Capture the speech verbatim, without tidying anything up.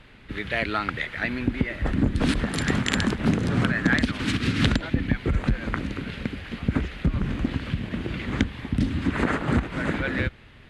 Retired long back. I mean, the, uh, so far as I know, I'm not a member of the Congress. But